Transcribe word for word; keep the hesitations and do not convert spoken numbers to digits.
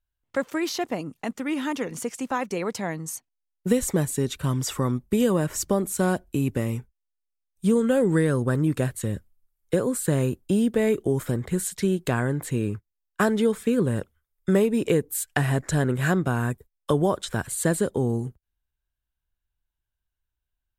for free shipping and three sixty-five day returns. This message comes from B O F sponsor eBay. You'll know real when you get it. It'll say eBay Authenticity Guarantee. And you'll feel it. Maybe it's a head-turning handbag, a watch that says it all.